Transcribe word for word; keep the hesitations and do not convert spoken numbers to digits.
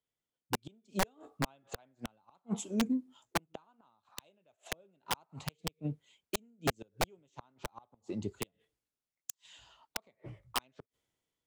Beginnt ihr, mal dreidimensionale Arten zu üben und danach eine der folgenden Atemtechniken in diese biomechanische Atmung zu integrieren. Okay, ein